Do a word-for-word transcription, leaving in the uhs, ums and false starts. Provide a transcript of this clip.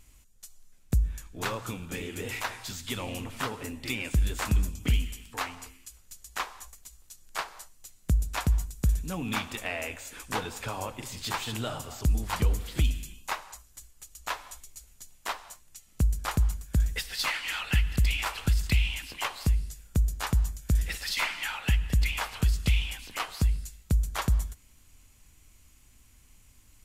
Welcome, baby. Just get on the floor and dance to this new beat, freak. No need to ask what it's called. It's Egyptian Lover, so move your feet. It's the jam, y'all like to dance to. It's dance music. It's the jam, y'all like to dance to. It's dance music.